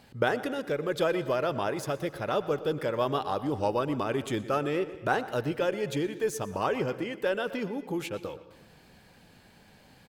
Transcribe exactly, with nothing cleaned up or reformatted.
બેંકના કર્મચારી દ્વારા મારી સાથે ખરાબ વર્તન કરવામાં આવ્યું હોવાની મારી ચિંતાને બેંક અધિકારીએ જે રીતે સંભાળી હતી તેનાથી હું ખુશ હતો.